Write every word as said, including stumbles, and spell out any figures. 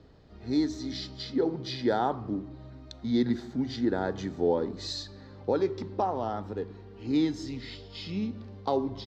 Resisti ao diabo e ele fugirá de vós. Olha que palavra, resistir ao